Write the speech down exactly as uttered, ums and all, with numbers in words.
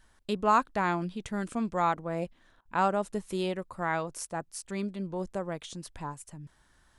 A block down, he turned from Broadway, out of the theater crowds that streamed in both directions past him.